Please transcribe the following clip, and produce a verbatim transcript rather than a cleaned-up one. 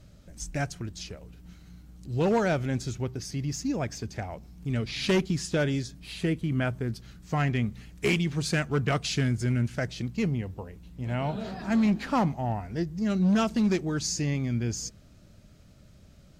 That's what it showed. Lower evidence is what the C D C likes to tout. You know, shaky studies, shaky methods, finding eighty percent reductions in infection. Give me a break, you know? I mean, come on. You know, nothing that we're seeing in this